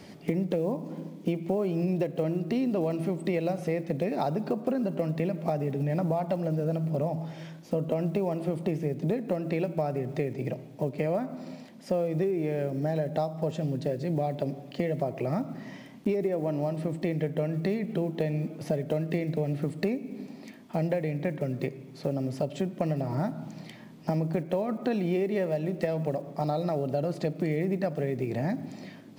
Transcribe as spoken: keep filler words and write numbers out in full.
Into இப்போது இந்த twenty இந்த ஒன் ஃபிஃப்டி எல்லாம் சேர்த்துட்டு அதுக்கப்புறம் இந்த டுவெண்ட்டியில் பாதி எடுக்கணும். ஏன்னா பாட்டம்லேருந்து தானே போகிறோம். ஸோ டுவெண்ட்டி ஒன் ஃபிஃப்டி சேர்த்துட்டு டுவெண்ட்டியில் பாதி எடுத்து எழுதிக்கிறோம். ஓகேவா? ஸோ இது மேலே டாப் போர்ஷன் முடிச்சாச்சு. பாட்டம் கீழே பார்க்கலாம். Area one one fifty into twenty two ten sorry twenty into one fifty hundred into twenty. So நம்ம சப்ஸ்டியூட் பண்ணனா நமக்கு டோட்டல் ஏரியா வேல்யூ தேவைப்படும். அதனால் நான் ஒரு தடவை ஸ்டெப்பு எழுதிட்டு அப்புறம் எழுதிக்கிறேன்.